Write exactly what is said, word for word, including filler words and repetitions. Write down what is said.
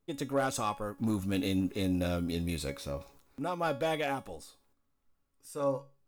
into grasshopper movement in in um, in music, so not my bag of apples. So